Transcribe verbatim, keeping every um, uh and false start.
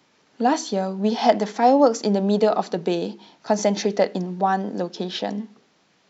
last year we had the fireworks in the middle of the bay concentrated in one location